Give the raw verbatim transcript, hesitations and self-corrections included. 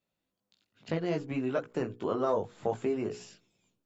China has been reluctant to allow for failures